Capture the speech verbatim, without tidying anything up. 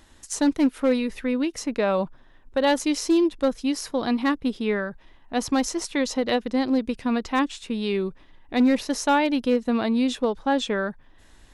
something for you three weeks ago, but as you seemed both useful and happy here, as my sisters had evidently become attached to you, and your society gave them unusual pleasure,